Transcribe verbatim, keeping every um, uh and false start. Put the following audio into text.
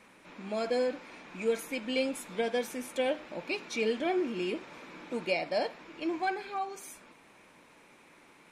mother, your siblings, brother, sister. Okay, children live together in one house.